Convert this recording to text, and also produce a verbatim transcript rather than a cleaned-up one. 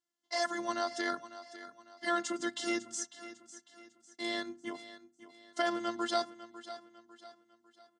everyone out there, parents with their kids, and you know, family members out,